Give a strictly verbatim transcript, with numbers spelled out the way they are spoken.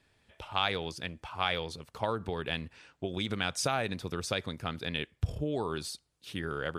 piles and piles of cardboard, and we'll leave them outside until the recycling comes, and it pours here every